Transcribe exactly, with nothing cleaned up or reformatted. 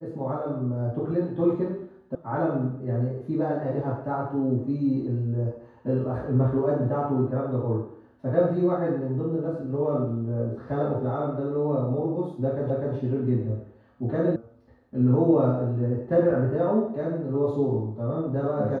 اسمه عالم توكلين تولكن. عالم يعني في بقى الآلهة بتاعته وفي المخلوقات بتاعته والكلام ده كله. فكان في واحد من ضمن الناس اللي هو اللي خلقوا في العالم ده اللي هو مورغوث، ده كان ده كان شرير جدا، وكان اللي هو التابع بتاعه كان اللي هو سورون. تمام، ده بقى كان